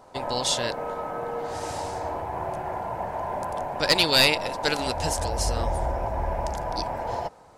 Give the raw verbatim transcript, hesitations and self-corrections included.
bullshit. But anyway, it's better than the pistol, so...